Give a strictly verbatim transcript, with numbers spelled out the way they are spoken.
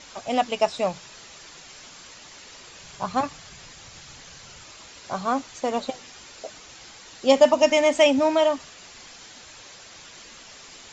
en la aplicación. Ajá, ajá, cero cinco. ¿Y este por qué tiene seis números?